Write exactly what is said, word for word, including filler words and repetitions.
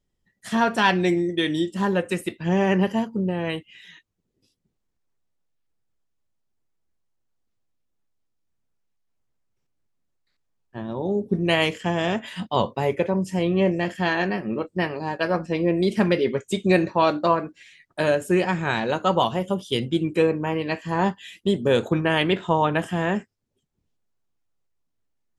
ข้าวจานหนึ่งเดี๋ยวนี้จานละเจ็ดสิบห้านะคะคุณนายเอาคุณนายคะออกไปก็ต้องใช้เงินนะคะหนังรถหนังลาก็ต้องใช้เงินนี่ทำไมเด็กมาจิกเงินทอนตอนเอ่อซื้ออาหารแล้วก็บอกให้เขาเขียนบิลเกินมาเนี่ยนะคะนี่เบอร์คุณนายไม่พอนะคะ